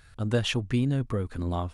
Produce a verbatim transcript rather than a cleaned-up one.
and there shall be no broken love.